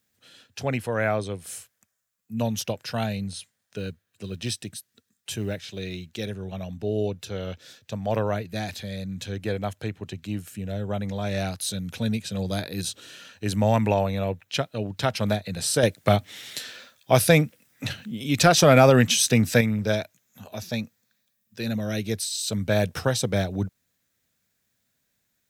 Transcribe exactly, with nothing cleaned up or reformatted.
twenty-four hours of non-stop trains, the the logistics to actually get everyone on board, to to moderate that, and to get enough people to give, you know, running layouts and clinics and all that is is mind-blowing, and I'll, ch- I'll touch on that in a sec. But I think you touched on another interesting thing that I think the N M R A gets some bad press about would